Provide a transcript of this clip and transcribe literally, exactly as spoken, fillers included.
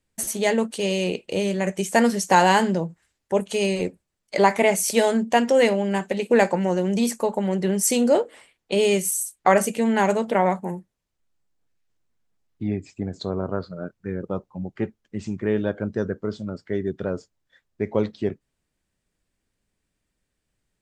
sí a lo que el artista nos está dando, porque la creación tanto de una película como de un disco, como de un single, es ahora sí que un arduo trabajo. Y es- tienes toda la razón, de verdad, como que es increíble la cantidad de personas que hay detrás de cualquier